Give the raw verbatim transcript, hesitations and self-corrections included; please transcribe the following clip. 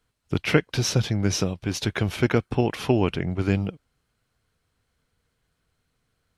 The trick to setting this up is to configure port forwarding within